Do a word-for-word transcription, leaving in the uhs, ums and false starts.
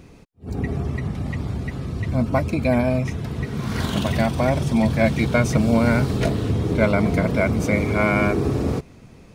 Selamat pagi guys, apa kabar? Semoga kita semua dalam keadaan sehat,